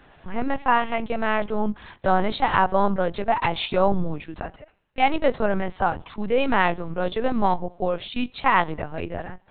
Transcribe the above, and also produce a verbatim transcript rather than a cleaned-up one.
مهم فرهنگ مردم دانش عوام راجع به اشیا و موجوداته. یعنی به طور مثال توده مردم راجع به ماه و خورشید چه عقیده هایی دارن؟